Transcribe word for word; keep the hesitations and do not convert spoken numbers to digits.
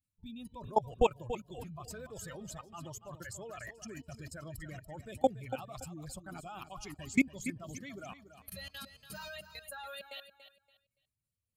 Pimiento rojo, Puerto Rico, envase de doce onzas a dos por tres dólares. Chuletas de cerdo primer corte, congeladas y hueso Canadá, ochenta y cinco centavos libra.